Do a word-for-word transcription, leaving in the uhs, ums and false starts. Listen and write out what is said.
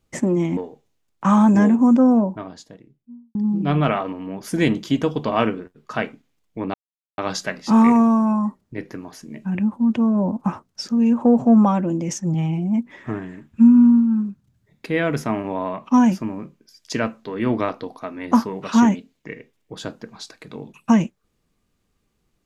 ですね。をああ、なるをほど。流したり、うん。なんならあのもうすでに聞いたことある回を流したりしてあ寝てますね。あ、なるほど。あ、そういう方法もあるんですね。はい。うん。ケーアール さんは、はい。その、ちらっとヨガとか瞑あ、想が趣はい。味っておっしゃってましたけど、はい。